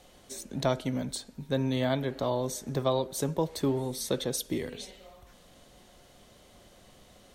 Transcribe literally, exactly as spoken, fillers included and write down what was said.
document the Neanderthals developed simple tools such as spears.